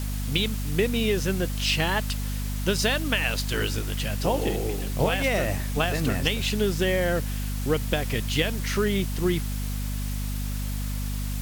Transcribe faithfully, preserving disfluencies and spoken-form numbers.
Mimi is in the chat. The Zen Master is in the chat. Told you. Oh, Blaster, oh yeah. Blaster Nation is there. Rebecca Gentry, three